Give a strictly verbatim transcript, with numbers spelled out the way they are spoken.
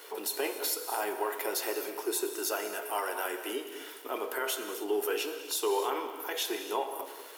Robin Spinks. I work as Head of Inclusive Design at R N I B. I'm a person with low vision, so I'm actually not